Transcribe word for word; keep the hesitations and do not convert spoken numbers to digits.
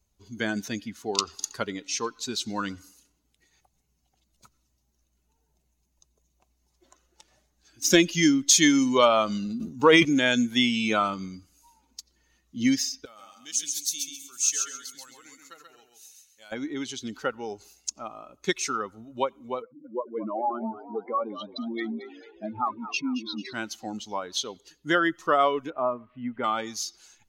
Ben, thank you for cutting it short this morning. Thank you to um, Braden and the um, youth uh, missions team for sharing this morning. What an incredible! Yeah, it was just an incredible uh, picture of what what what went on, what God is doing, and how He changes and transforms lives. So very proud of you guys.